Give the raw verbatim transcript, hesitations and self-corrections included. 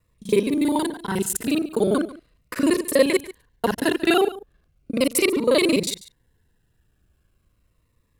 ییٚلہِ میون ice cream کون کھٕر ژٔلتھ پتھر پیوٚو، مےٚ ژھیٚنۍ وٲنج۔